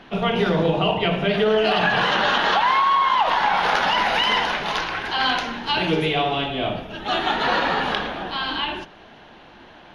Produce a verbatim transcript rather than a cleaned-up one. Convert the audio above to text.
The front here will help you figure it out. um, Think with me, I'll line you up.